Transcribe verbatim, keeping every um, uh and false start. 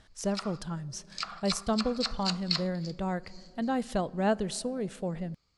Several times I stumbled upon him there in the dark, and I felt rather sorry for him.